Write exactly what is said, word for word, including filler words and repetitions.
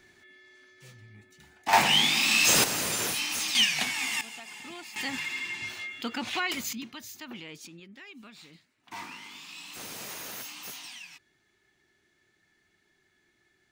Вот так просто. Только палец не подставляйте, не дай боже.